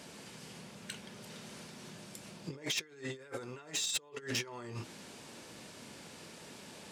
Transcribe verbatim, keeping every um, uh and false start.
Make sure that you have a nice solder join.